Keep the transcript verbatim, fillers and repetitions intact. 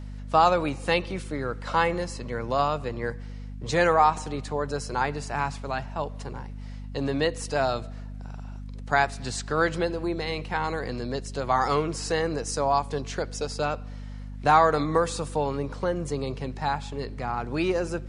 Father, we thank you for your kindness and your love and your generosity towards us, and I just ask for thy help tonight. In the midst of uh, perhaps discouragement that we may encounter, in the midst of our own sin that so often trips us up, thou art a merciful and cleansing and compassionate God. We as a